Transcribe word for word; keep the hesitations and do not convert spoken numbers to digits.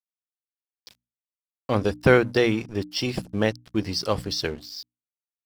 On the third day the chief met with his officers.